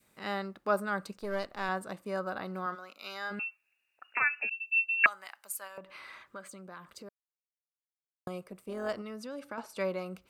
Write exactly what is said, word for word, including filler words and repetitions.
and wasn't articulate as I feel that I normally am on the episode, listening back to it. I could feel it, and it was really frustrating.